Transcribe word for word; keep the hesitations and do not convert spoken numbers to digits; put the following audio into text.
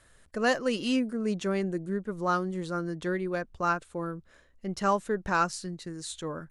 Galletly eagerly joined the group of loungers on the dirty, wet platform, and Telford passed into the store.